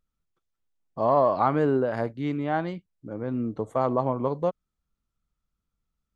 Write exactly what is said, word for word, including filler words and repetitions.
اه، عامل هجين يعني ما بين التفاح الاحمر والاخضر.